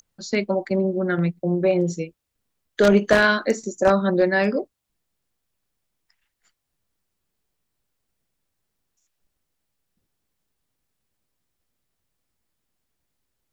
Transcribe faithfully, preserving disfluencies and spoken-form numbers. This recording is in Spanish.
no sé, como que ninguna me convence. ¿Tú ahorita estás trabajando en algo?